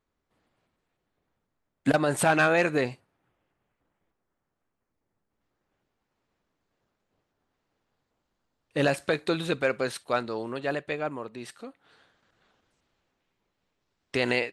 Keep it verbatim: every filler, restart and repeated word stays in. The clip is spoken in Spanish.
La manzana verde. El aspecto luce, pero pues cuando uno ya le pega el mordisco, tiene,